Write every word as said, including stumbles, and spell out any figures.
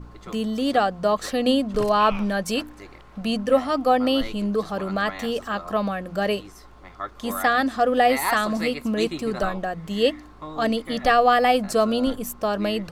दिल्ली र दक्षिणी दोआब नजिक विद्रोह गर्ने हिन्दुहरूमाथि आक्रमण गरे, किसानहरूलाई सामूहिक मृत्युदण्ड दिए अनि इटावालाई जमिनी स्तरमै